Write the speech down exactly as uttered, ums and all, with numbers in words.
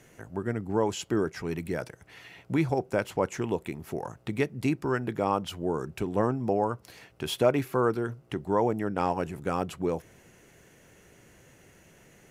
We're going to grow spiritually together. We hope that's what you're looking for, to get deeper into God's Word, to learn more, to study further, to grow in your knowledge of God's will.